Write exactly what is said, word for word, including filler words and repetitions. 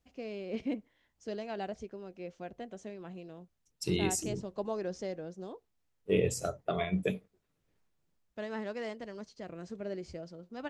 que suelen hablar así como que fuerte, entonces me imagino. O Sí, sea, que sí, son como groseros, ¿no? exactamente. Pero me imagino que deben tener unos chicharrones súper deliciosos. Me